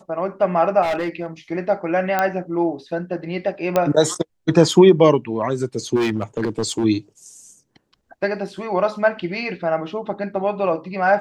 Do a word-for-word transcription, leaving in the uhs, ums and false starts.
فانا قلت اما اعرضها عليك. هي مشكلتها كلها ان هي عايزه فلوس، فانت دنيتك ايه بقى؟ بس بتسويق برضو، عايزه تسويق، محتاجه تسويق. محتاجه تسويق وراس مال كبير، فانا بشوفك انت برضه لو تيجي معايا